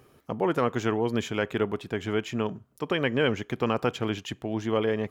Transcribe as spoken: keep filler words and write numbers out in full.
A boli tam akože rôzne všelijakí roboti, takže väčšinou, toto inak neviem, že keď to natáčali, že či používali aj nejaké